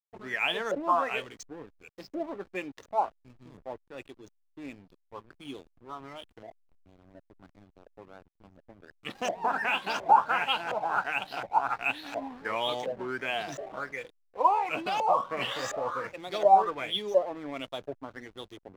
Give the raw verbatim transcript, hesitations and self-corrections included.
Yeah, I never thought like I would experience this. It's never been caught, mm-hmm. or like it was skinned or peeled. You're on the right track. I put my hands up so that it's on my finger. Don't do that. Okay. Oh, no! Am I going to hurt you or anyone if I put my fingers real deep on the